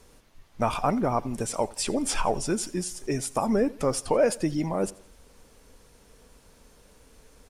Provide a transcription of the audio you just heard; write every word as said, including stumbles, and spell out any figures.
Nach Angaben des Auktionshauses ist es damit das teuerste jemals